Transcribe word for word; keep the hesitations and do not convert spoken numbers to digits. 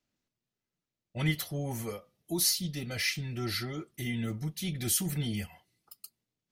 On y trouve aussi des machines de jeux et une boutique de souvenirs.